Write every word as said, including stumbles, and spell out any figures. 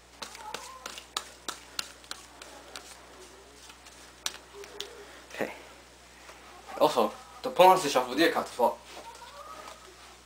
OK。Also，都碰上是小蝴蝶卡子说。